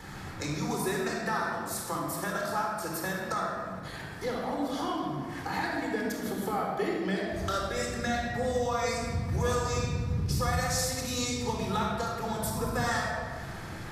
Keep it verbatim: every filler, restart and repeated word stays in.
and you was in McDonald's from ten o'clock to ten thirty. Yeah, I was hungry. I had to get that two for five Big Mac. A Big Mac, boy, really? Try that shit again, you gonna be locked up doing two to five.